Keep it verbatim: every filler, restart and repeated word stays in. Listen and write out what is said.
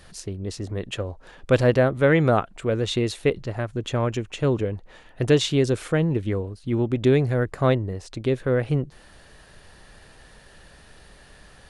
see Missus Mitchell, but I doubt very much whether she is fit to have the charge of children, and as she is a friend of yours, you will be doing her a kindness to give her a hint.